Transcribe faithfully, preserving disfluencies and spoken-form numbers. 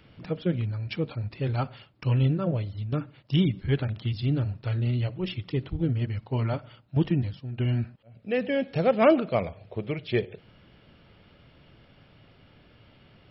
탑석이 낭초당 테라 돈린나와 이나 디 배당 기지능 달린 야보시 테 투구 메베콜라 무튼네 송든 내도 대가 랑가 깔라 고들체